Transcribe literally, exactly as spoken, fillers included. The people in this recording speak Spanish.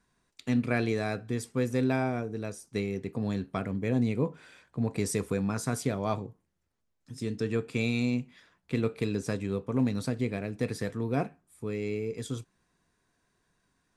En realidad, después de la, de las, de, de como el parón veraniego, como que se fue más hacia abajo. Siento yo que, que lo que les ayudó por lo menos a llegar al tercer lugar fue esos